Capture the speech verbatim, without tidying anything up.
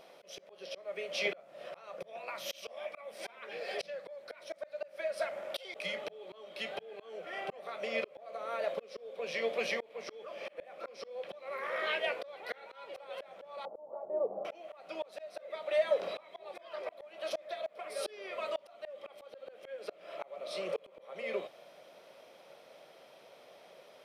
Se posiciona, vem, tira. A bola sobra ao Fá. Chegou o Cássio, fez a defesa. Que, que bolão, que bolão. Pro Ramiro, bola na área, pro Ju, pro Gil, pro Gil, pro Ju. É pro Ju, bola na área, toca na trave, a bola do Ramiro. Uma, duas vezes é o Gabriel. A bola volta pro Corinthians, Otero pra cima do Tadeu pra fazer a defesa. Agora sim, botou pro Ramiro.